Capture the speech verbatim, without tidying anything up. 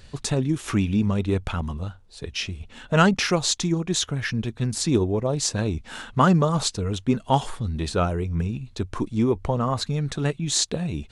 "I'll tell you freely, my dear Pamela," said she, "and I trust to your discretion to conceal what I say. My master has been often desiring me to put you upon asking him to let you stay.